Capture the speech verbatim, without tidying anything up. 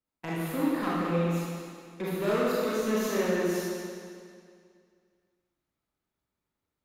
And food companies, if those businesses